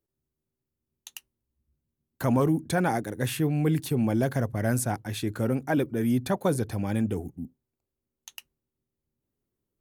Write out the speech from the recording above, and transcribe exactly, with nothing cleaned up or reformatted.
Kamaru tana a ƙarƙashin mulkin mallakar Faransa a shekarun alif ɗari takwas da tamanin da huɗu.